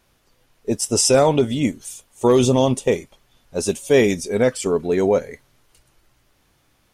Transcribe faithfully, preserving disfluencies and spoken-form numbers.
It's the sound of youth, frozen on tape, as it fades inexorably away.